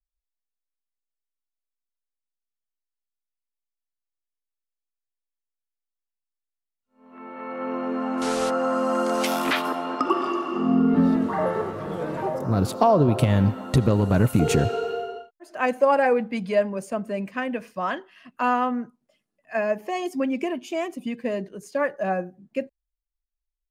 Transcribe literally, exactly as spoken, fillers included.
Let us all do we can to build a better future. First, I thought I would begin with something kind of fun. Um, uh, Faze, when you get a chance, if you could start, uh, get